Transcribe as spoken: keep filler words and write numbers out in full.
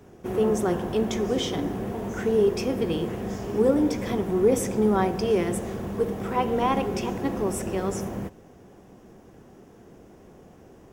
Things like intuition, creativity, willing to kind of risk new ideas with pragmatic technical skills